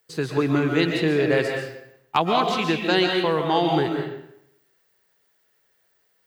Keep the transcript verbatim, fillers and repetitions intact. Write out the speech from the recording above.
as we move into it, as I want you to think for a moment